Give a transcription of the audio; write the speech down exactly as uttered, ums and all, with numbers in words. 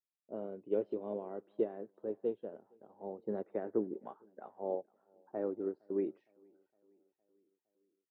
嗯，比较喜欢玩 P S、PlayStation，然后现在 P S 五嘛，然后还有就是 Switch。